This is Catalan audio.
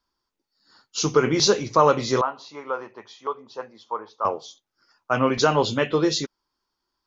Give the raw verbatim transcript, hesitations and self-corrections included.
Supervisa i fa la vigilància i la detecció d'incendis forestals, analitzant els mètodes i